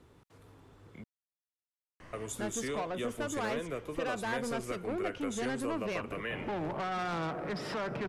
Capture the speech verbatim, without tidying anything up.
Nas escolas estaduais será dado na segunda quinzena de novembro. Bom, uh, essa